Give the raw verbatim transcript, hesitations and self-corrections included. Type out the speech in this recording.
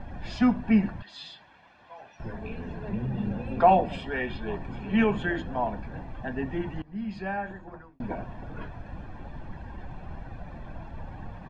Soepiertjes. Kalfsvleeslippers. Heel zuist manneke. En dat deed hij niet zeggen, gewoon doen dat.